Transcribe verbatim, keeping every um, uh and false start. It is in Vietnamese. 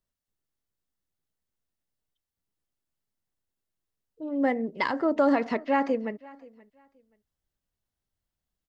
Mình đảo Cô Tô thật thật ra thì mình